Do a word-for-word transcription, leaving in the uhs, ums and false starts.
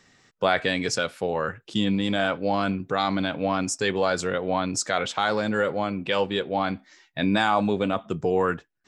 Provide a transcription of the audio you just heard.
Black Angus at four, Chianina at one, Brahmin at one, Stabilizer at one, Scottish Highlander at one, Gelbvieh at one, and now moving up the board,